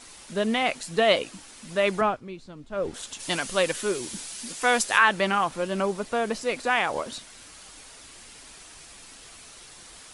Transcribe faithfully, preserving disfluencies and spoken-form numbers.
The next day, they brought me some toast and a plate of food. The first I'd been offered in over thirty-six hours.